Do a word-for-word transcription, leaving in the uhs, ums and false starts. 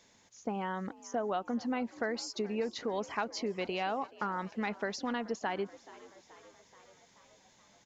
Sam. So welcome to my first Studio Tools how-to video. Um, for my first one, I've decided